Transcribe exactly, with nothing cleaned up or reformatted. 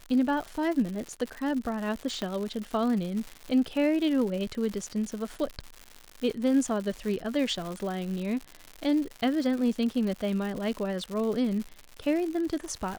In about five minutes the crab brought out the shell which had fallen in, and carried it away to a distance of a foot. It then saw the three other shells lying near, and, evidently thinking that they might likewise roll in, carried them to the spot